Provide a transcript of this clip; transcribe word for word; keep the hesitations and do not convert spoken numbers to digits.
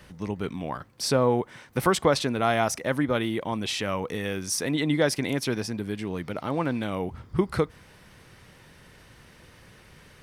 a little bit more. So the first question that I ask everybody on the show is, and, and you guys can answer this individually, but I want to know who cooked